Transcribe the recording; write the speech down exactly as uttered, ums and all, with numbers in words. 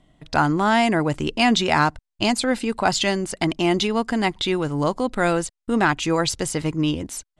online or with the Angie app, answer a few questions, and Angie will connect you with local pros who match your specific needs.